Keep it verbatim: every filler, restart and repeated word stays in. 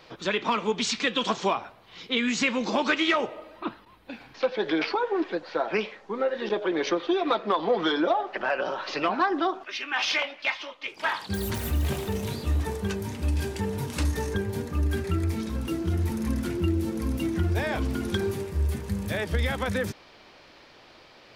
Vous allez prendre vos bicyclettes d'autrefois et user vos gros godillots. Ça fait deux fois que vous me faites ça. Oui. Vous m'avez déjà pris mes chaussures, maintenant mon vélo. Eh ben alors, c'est normal, non? J'ai ma chaîne qui a sauté. Voilà. Eh, hey, fais gaffe à tes...